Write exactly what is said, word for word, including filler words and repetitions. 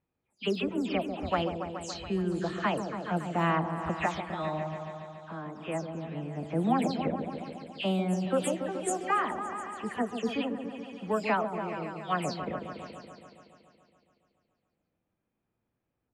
they didn't get quite to the height of that professional uh, jazz museum that they wanted to. And so it makes them feel sad because it didn't work out the way they wanted to.